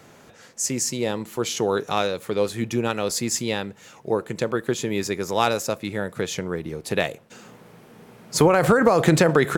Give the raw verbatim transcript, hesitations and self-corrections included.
C C M for short. Uh, for those who do not know, C C M, or Contemporary Christian Music, is a lot of the stuff you hear on Christian radio today. So what I've heard about contemporary